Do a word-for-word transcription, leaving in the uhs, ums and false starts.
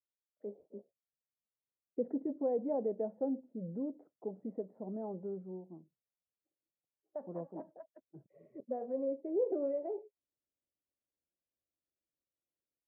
précis. Qu'est-ce que tu pourrais dire à des personnes qui doutent qu'on puisse être formé en deux jours? Pour leur con Bah, venez essayer, vous verrez.